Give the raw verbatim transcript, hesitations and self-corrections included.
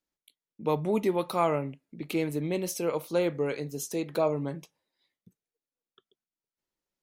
Babu Divakaran became the Minister of Labour in the state government.